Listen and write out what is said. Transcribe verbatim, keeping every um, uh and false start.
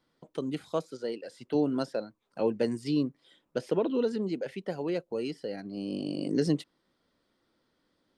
تنظيف خاص زي الاسيتون مثلا او البنزين. بس برضو لازم يبقى فيه تهوية كويسة، يعني لازم